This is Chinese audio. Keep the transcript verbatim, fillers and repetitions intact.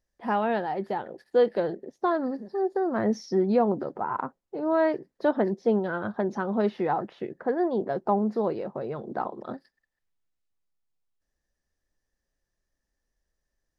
台湾人来讲，这个算算是蛮实用的吧，因为就很近啊，很常会需要去。可是你的工作也会用到吗？